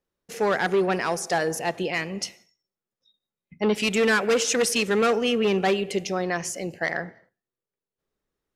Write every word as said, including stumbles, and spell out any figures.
before everyone else does at the end. And if you do not wish to receive remotely, we invite you to join us in prayer.